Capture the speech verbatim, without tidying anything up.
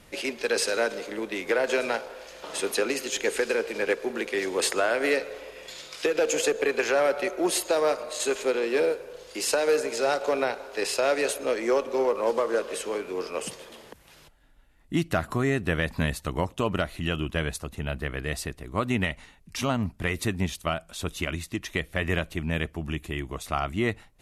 interesa radnih ljudi i građana Socijalističke Federativne Republike Jugoslavije, te da ću se pridržavati Ustava S F R J i saveznih zakona, te savjesno i odgovorno obavljati svoju dužnost. I tako je devetnaestog oktobra hiljadu devetsto devedesete. godine član predsjedništva Socijalističke Federativne Republike Jugoslavije